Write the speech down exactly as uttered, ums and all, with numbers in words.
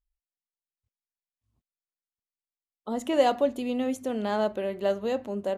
Ah, es que de Apple T V no he visto nada, pero las voy a apuntar